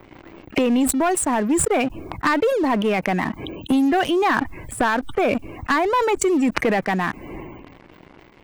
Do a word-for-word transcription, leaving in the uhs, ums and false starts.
Tennis ᱵᱚᱞ ᱥᱟᱨভিᱥ ᱨᱮ ᱟᱹᱰᱤᱧ ᱵᱷᱟᱜᱮ ᱟᱠᱟᱱᱟ ᱾ ᱤᱧ ᱫᱚ ᱤᱧᱟᱹᱜ ᱥᱟᱨᱵᱷ ᱛᱮ ᱟᱭᱢᱟ ᱢᱮᱪᱤᱧ ᱡᱤᱛᱠᱟᱹᱨ ᱟᱠᱟᱱᱟ ᱾